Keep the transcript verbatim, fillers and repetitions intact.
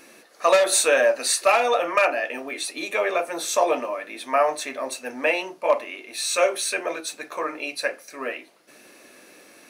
Hello sir, the style and manner in which the Ego eleven solenoid is mounted onto the main body is so similar to the current E TEC three